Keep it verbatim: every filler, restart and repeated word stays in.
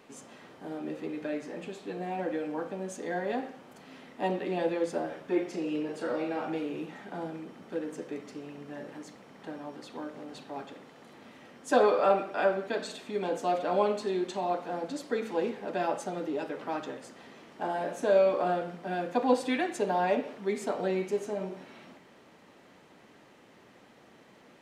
Um, if anybody's interested in that or doing work in this area. And, you know, there's a big team, and certainly not me, um, but it's a big team that has done all this work on this project. So um, I, we've got just a few minutes left. I want to talk uh, just briefly about some of the other projects. Uh, so um, a couple of students and I recently did some